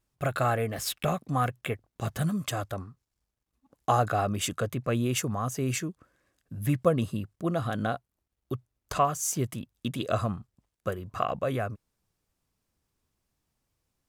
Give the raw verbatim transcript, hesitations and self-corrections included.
प्रकारेण stock market पतनं जातम्, आगामिषु कतिपयेषु मासेषु विपणिः पुनः न उत्थास्यति इति अहं परिभावयामि।